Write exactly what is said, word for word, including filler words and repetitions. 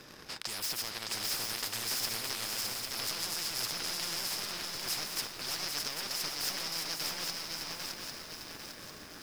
Die erste Folge mit der Diskussion, die ist von der Uni. Das war tatsächlich das gut angerufen. Es hat lange gedauert, es hat viel lange gedauert.